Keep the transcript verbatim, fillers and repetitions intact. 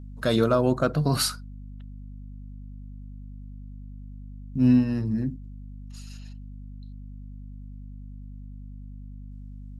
cayó la boca a todos. Ujú.